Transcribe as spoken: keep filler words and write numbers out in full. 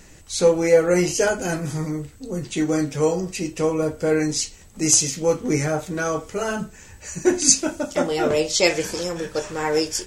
So we arranged that, and when she went home, she told her parents, this is what we have now planned. So and we arranged everything, and we got married